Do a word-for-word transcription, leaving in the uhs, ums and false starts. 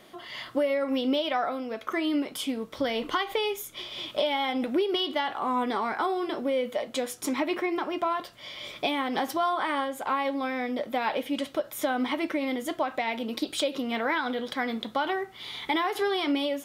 where we made our own whipped cream to play Pie Face, and we made that on our own with just some heavy cream that we bought. And as well as I learned that if you just put some heavy cream in a Ziploc bag and you keep shaking it around, it'll turn into butter. And I was really amazed